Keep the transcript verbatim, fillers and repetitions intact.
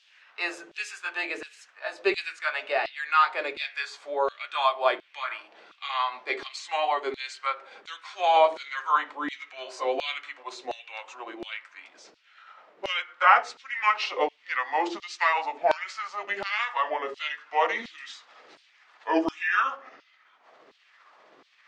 is this is the biggest, it's as big as it's going to get. You're not going to get this for a dog like Buddy. Um, they come smaller than this, but they're cloth and they're very breathable, so a lot of people with small dogs really like these. But that's pretty much, uh, you know, most of the styles of harnesses that we have. I want to thank Buddy, who's over here.